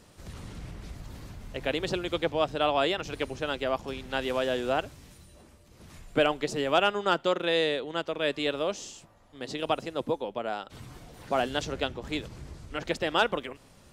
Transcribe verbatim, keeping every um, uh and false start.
El Karim es el único que puede hacer algo ahí, a no ser que pusieran aquí abajo y nadie vaya a ayudar. Pero aunque se llevaran una torre, una torre de tier dos, me sigue pareciendo poco para, para el Nashor que han cogido. No es que esté mal, porque